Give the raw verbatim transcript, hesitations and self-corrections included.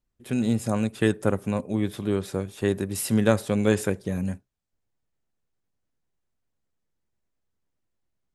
bütün insanlık şey tarafına uyutuluyorsa, şeyde bir simülasyondaysak yani.